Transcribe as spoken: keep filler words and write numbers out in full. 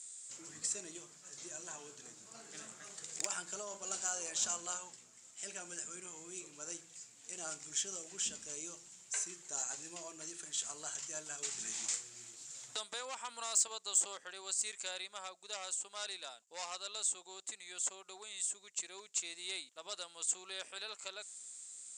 ويكسنيو دي الله ودلين waxaan kala oo ballan qaaday insha Allah xilka madaxweynuhu uu maday in aan bulshada ugu shaqeeyo si daacadnimo oo nadiif insha Allah hadii Allah wadileyno dambe waxa munaasabada soo xiray wasiirka arrimaha gudaha Soomaaliland oo hadallo sugootin iyo soo dhaweyn isugu jira u jeediyay labada mas'uul ee xilalka